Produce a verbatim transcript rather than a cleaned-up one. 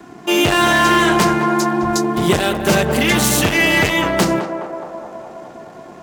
Я, я так решил.